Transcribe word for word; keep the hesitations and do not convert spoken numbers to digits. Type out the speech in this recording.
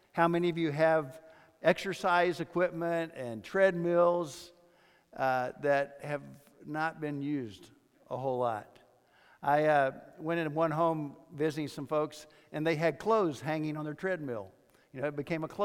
How many of you have exercise equipment and treadmills uh, that have not been used a whole lot? I uh, went in one home visiting some folks, and they had clothes hanging on their treadmill. You know, it became a